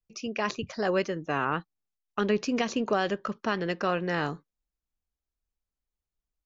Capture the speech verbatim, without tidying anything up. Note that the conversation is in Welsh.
ti'n gallu clywed yn dda, ond wyt ti'n gallu gweld y cwpan yn y gornel?